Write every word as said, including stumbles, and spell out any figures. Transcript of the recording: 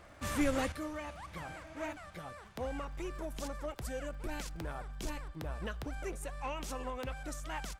Feel like a rap god, rap god. All my people from the front to the back, nod, back nod. Now who thinks their arms are long enough to slap